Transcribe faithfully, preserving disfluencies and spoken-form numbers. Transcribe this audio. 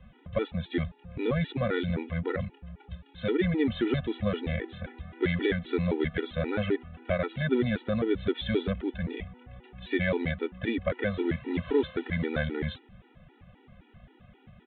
опасностью, но и с моральным выбором. Со временем сюжет усложняется, появляются новые персонажи, а расследование становится все запутаннее. Сериал «Метод три» показывает не просто криминальную историю.